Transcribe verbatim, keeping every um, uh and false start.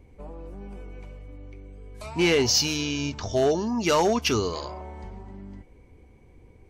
念兮同游者，